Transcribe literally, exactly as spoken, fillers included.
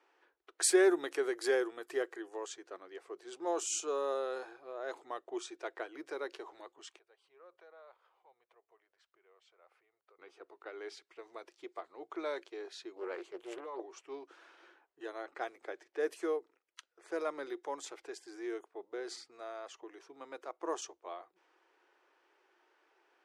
Ξέρουμε και δεν ξέρουμε τι ακριβώς ήταν ο διαφωτισμός, έχουμε ακούσει τα καλύτερα και έχουμε ακούσει και τα χειρότερα. Ο Μητροπολίτης Πειραιώς Σεραφείμ τον έχει αποκαλέσει πνευματική πανούκλα και σίγουρα είχε τους λόγους του για να κάνει κάτι τέτοιο. Θέλαμε λοιπόν σε αυτές τις δύο εκπομπές να ασχοληθούμε με τα πρόσωπα